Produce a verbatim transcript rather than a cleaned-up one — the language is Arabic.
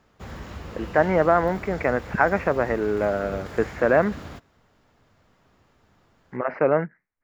التانية بقى ممكن كانت حاجة شبه ال في السلام مثلا.